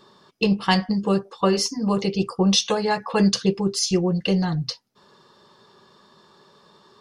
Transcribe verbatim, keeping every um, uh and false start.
In Brandenburg-Preußen wurde die Grundsteuer Kontribution genannt.